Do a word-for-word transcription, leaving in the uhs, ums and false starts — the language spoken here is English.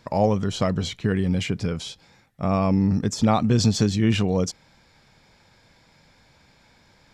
all of their cybersecurity initiatives. Um, it's not business as usual. It's